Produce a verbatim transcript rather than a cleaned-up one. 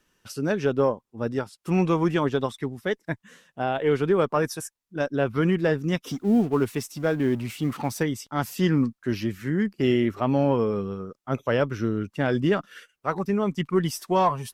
personnel, j'adore, on va dire, tout le monde doit vous dire, j'adore ce que vous faites. Euh, et aujourd'hui, on va parler de ce, la, la venue de l'avenir qui ouvre le festival de, du film français ici. Un film que j'ai vu qui est vraiment euh, incroyable, je tiens à le dire. Racontez-nous un petit peu l'histoire juste